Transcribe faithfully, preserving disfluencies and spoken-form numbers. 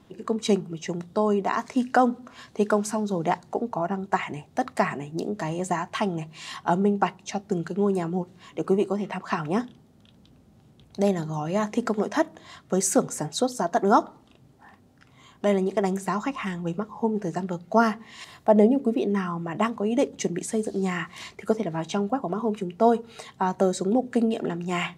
những cái công trình mà chúng tôi đã thi công thi công xong rồi đã cũng có đăng tải này, tất cả này những cái giá thành này uh, minh bạch cho từng cái ngôi nhà một để quý vị có thể tham khảo nhé. Đây là gói uh, thi công nội thất với xưởng sản xuất giá tận gốc. Đây là những cái đánh giá của khách hàng về Mark Home thời gian vừa qua. Và nếu như quý vị nào mà đang có ý định chuẩn bị xây dựng nhà thì có thể là vào trong web của Mark Home chúng tôi, à, tờ xuống mục kinh nghiệm làm nhà